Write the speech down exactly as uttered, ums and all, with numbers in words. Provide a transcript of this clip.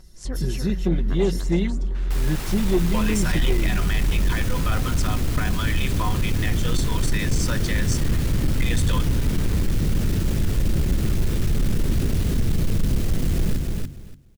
Lithium D S C, polycyclic aromatic hydrocarbons are primarily found in natural sources such as clistone.